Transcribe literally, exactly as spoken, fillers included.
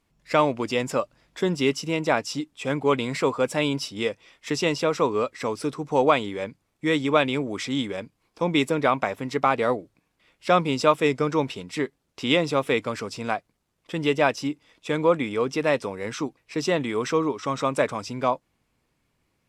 商务部监测，春节七天假期，全国零售和餐饮企业实现销售额首次突破万亿元，约一万零五十亿元，同比增长百分之八点五。商品消费更重品质，体验消费更受青睐。春节假期，全国旅游接待总人数实现旅游收入双双再创新高。